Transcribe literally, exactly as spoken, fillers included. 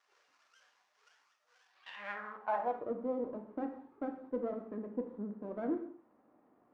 I have again a fresh, fresh spaghetti in the kitchen for them.